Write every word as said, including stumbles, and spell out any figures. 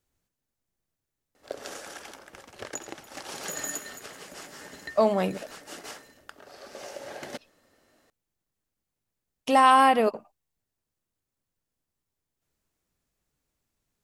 Oh my God. Claro,